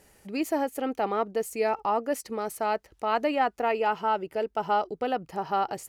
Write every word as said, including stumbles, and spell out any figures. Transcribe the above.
द्विसहस्रं तमाब्दस्य आगस्ट् मासात् पादयात्रायाः विकल्पः उपलब्धः अस्ति।